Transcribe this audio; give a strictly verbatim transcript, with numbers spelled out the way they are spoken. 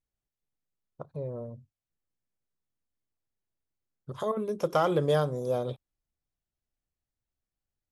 أيوة. بتحاول إن أنت تتعلم يعني يعني